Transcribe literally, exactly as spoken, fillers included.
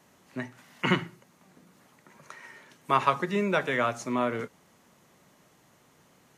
ねまあ白人だけが集まる